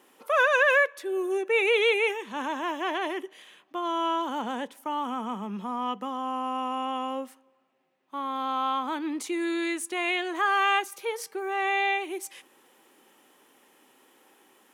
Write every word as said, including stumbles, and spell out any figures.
to be had but from above. On Tuesday last his grace